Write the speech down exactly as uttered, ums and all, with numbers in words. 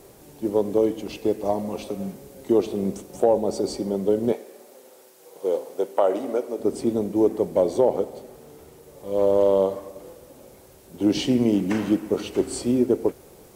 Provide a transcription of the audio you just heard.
t'i vendoj që shteti am është, kjo është në forma se si mendojmë ne. Dhe, dhe parimet në të cilën duhet të bazohet uh, ndryshimi i ligjit për shtetësi dhe për